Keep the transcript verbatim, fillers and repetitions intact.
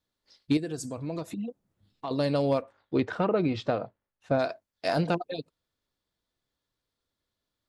يدرس برمجة فيها، الله ينوّر، ويتخرّج يشتغل، فأنت رأيك